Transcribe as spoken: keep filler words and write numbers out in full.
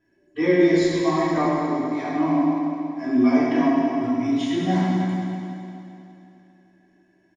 Dad is climbed up to the piano and lied down on the beach to nap.